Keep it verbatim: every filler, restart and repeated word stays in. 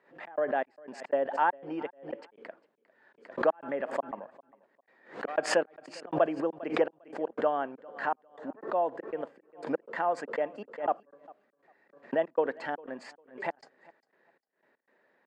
paradise and said, I need a caretaker. God made a farmer. God said, somebody willing to get up before dawn, milk cows, work all day in the fields, milk cows again, eat up, and then go to town and pass.